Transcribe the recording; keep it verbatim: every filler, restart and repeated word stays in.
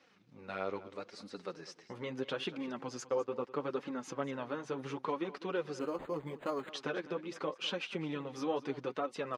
na rok dwa tysiące dwudziesty. W międzyczasie gmina pozyskała dodatkowe dofinansowanie na węzeł w Żukowie, które wzrosło z niecałych czterech do blisko sześciu milionów złotych. Dotacja na